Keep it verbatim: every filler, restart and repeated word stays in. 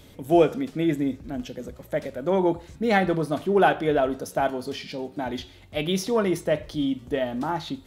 Volt mit nézni, nem csak ezek a fekete dolgok. Néhány doboznak jól áll, például itt a Star Wars-os sisakoknál is egész jól néztek ki, de másik